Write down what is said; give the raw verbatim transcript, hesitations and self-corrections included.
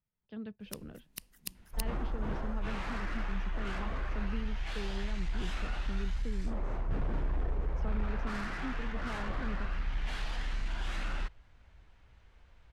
personer. Det här är personer som har väldigt mycket tankar om sig själva, som vill stå i rampljuset, som vill synas, som liksom inte riktigt har kommit att